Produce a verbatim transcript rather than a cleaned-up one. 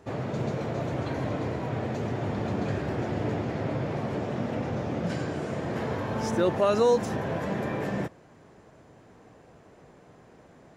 Still puzzled?